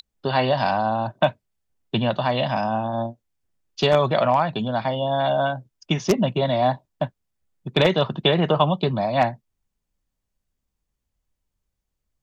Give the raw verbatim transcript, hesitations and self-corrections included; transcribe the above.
tôi hay á hả kiểu như là tôi hay á hả treo kẹo nó ấy, kiểu như là hay uh, skin ship này kia nè. Cái đấy tôi cái đấy thì tôi không có kiêng nể nha.